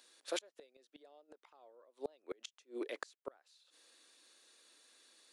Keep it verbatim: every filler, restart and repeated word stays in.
Such a thing is beyond the power of language to express.